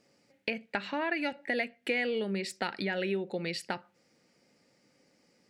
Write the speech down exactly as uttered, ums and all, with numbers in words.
että harjoittele kellumista ja liukumista